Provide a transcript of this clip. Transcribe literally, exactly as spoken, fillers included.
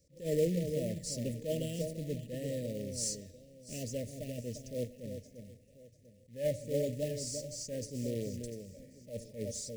Their own hearts and have gone after the Baals, as their fathers taught them. Therefore thus says the Lord of hosts,